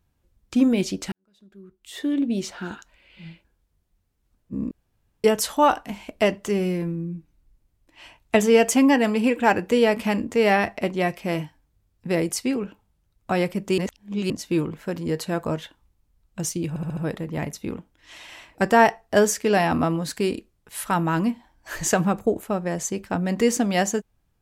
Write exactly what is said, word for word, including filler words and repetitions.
værdimæssige tanker, som du tydeligvis har? Jeg tror, at... Øh, altså jeg tænker nemlig helt klart, at det jeg kan, det er, at jeg kan være i tvivl, og jeg kan dele i tvivl, fordi jeg tør godt at sige højt, at jeg er i tvivl. Og der adskiller jeg mig måske fra mange, som har brug for at være sikre. Men det, som jeg så